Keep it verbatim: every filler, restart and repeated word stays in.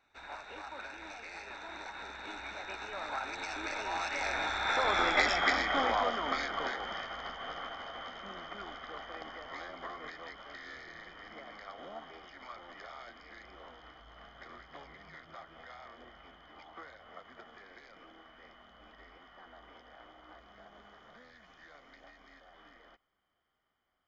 Es posible alcanzar la justicia de Dios. Todo el asunto económico. Incluso frente a tantas derrotas judiciales. A última viagem pelos domínios da carne, isto é, a vida terrena. Desde a meninice.